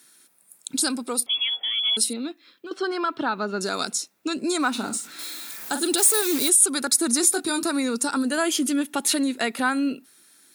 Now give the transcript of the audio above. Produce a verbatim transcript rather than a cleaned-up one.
czy tam po prostu filmy, no to nie ma prawa zadziałać. No nie ma szans. A tymczasem jest sobie ta czterdziesta piąta minuta, a my dalej siedzimy wpatrzeni w ekran,